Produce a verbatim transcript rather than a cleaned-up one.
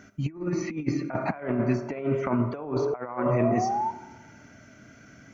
Ulysses' apparent disdain from those around him is